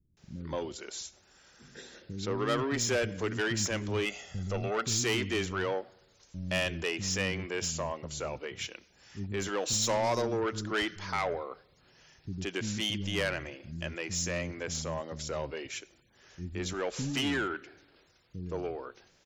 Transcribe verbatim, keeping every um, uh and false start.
Moses. So remember we said, put very simply, the Lord saved Israel, and they sang this song of salvation. Israel saw the Lord's great power to defeat the enemy, and they sang this song of salvation. Israel feared the Lord,